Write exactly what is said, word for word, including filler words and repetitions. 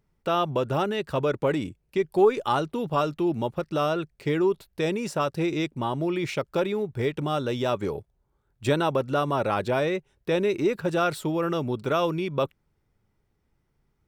તાં બધાને ખબર પડી, કે કોઈ આલતું ફાલતું મફતલાલ, ખેડૂત તેની સાથે એક મામૂલી શક્કરિયું ભેટમાં લઈ આવ્યો, જેના બદલામાં રાજાએ, તેને એક હજાર સુવર્ણ મુદ્રાઓની બક